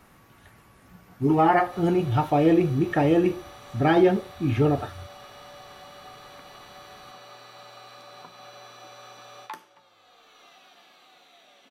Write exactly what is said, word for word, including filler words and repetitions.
Lulara, Anne, Rafaele, Micaele, Brian e Jonathan.